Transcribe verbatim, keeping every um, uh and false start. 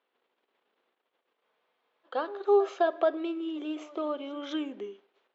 как руссо подменили историю жиды